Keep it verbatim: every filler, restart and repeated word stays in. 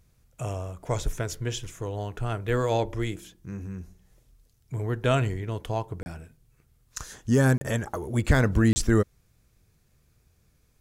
uh, cross-defense missions for a long time. They were all briefed. Mm-hmm. When we're done here, you don't talk about it. Yeah, and, and we kind of breezed through it.